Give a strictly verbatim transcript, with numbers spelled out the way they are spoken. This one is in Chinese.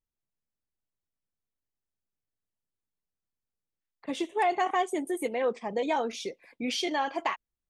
可是突然他发现自己没有船的钥匙，于是呢，他打